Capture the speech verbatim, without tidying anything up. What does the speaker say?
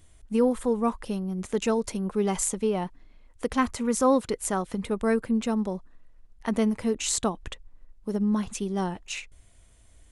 The awful rocking and the jolting grew less severe, the clatter resolved itself into a broken jumble, and then the coach stopped, with a mighty lurch.